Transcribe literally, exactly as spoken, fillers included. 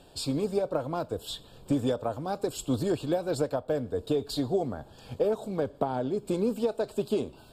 Συνή διαπραγμάτευση, τη διαπραγμάτευση του δύο χιλιάδες δεκαπέντε και εξηγούμε, έχουμε πάλι την ίδια τακτική.